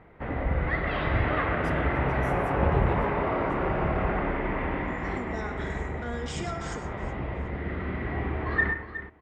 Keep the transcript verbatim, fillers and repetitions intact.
好的，嗯，需要数。